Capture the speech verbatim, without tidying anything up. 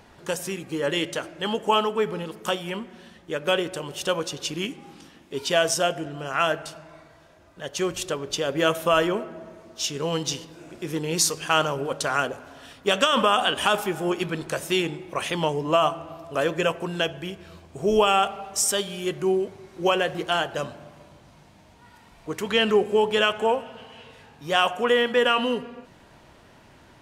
Kasiri ge yaleta ne mukwano gwe Ibn al-Qayyim yagaleta mu kitabo kye kiri ekya Zadul Ma'ad nakyo kitabo kya byafaayo kirungi idhini subhanahu wa ta'ala. Yagamba al-Hafidh Ibn Kathir rahimahullah ngayogera ku nabbi huwa sayyidu waladi Adam. Kwe tugenda okwogerako yakulemberamu